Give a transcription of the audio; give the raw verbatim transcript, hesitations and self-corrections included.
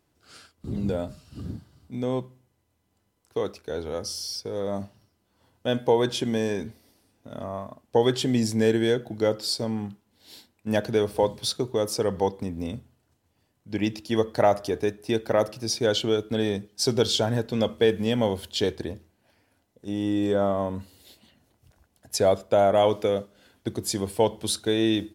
Да. Но, какво да ти кажа, аз... А... Мен повече ме... А... повече ме изнервя, когато съм някъде в отпуска, когато са работни дни. Дори такива кратки. А те тия кратките сега ще бъдат, нали, съдържанието на пет дни, ама в четири. И а... цялата тая работа, докато си в отпуска и